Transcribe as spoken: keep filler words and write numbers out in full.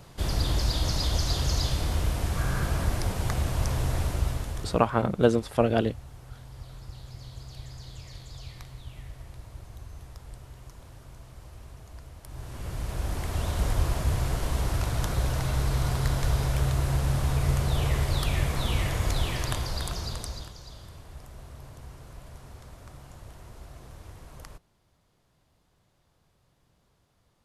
بصراحة لازم تتفرج عليه.